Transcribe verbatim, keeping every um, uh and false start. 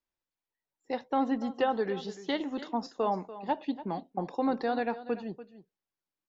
Certains éditeurs de logiciels vous transforment gratuitement en promoteur de leurs produits.